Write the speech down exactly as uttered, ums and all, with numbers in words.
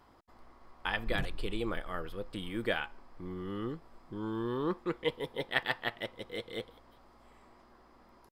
I've got a kitty in my arms. What do you got? Hmm? Hmm?